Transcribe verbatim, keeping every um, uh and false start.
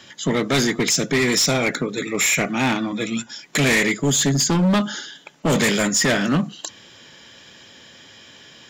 sulla base di quel sapere sacro dello sciamano, del clericus, insomma, o dell'anziano,